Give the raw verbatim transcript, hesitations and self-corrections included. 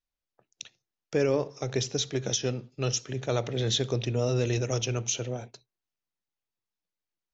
Però aquesta explicació no explica la presència continuada de l'hidrogen observat.